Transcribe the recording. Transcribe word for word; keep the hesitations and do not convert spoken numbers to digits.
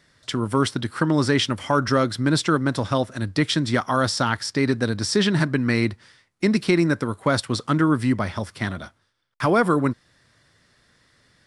To reverse the decriminalization of hard drugs, Minister of Mental Health and Addictions Ya'ara Saks stated that a decision had been made, indicating that the request was under review by Health Canada. However, when